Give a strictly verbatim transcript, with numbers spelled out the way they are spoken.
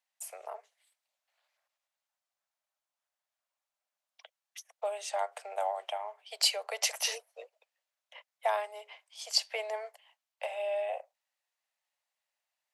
aslında. Psikoloji hakkında orada hiç yok açıkçası. Yani hiç benim eee